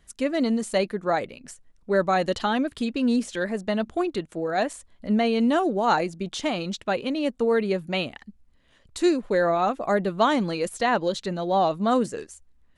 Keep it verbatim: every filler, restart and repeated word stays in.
It's given in the sacred writings, whereby the time of keeping Easter has been appointed for us, and may in no wise be changed by any authority of man, two whereof are divinely established in the law of Moses.